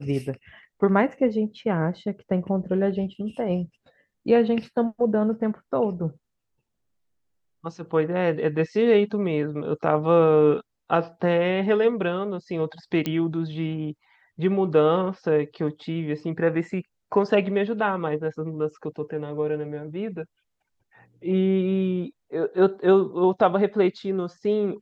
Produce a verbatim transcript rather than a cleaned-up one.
vida. Por mais que a gente acha que tem controle, a gente não tem. E a gente está mudando o tempo todo. Nossa, pois é, é desse jeito mesmo. Eu tava até relembrando, assim, outros períodos de, de mudança que eu tive, assim, para ver se consegue me ajudar mais nessas mudanças que eu tô tendo agora na minha vida. E eu, eu, eu, eu tava refletindo, assim,